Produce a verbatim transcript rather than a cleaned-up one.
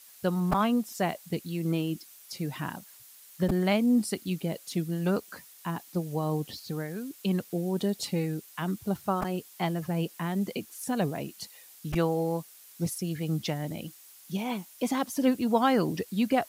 the mindset that you need to have, the lens that you get to look at the world through in order to amplify, elevate, and accelerate your receiving journey. Yeah, it's absolutely wild. You get